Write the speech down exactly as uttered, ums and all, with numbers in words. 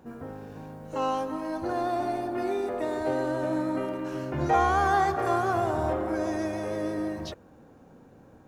I will lay me down like a bridge.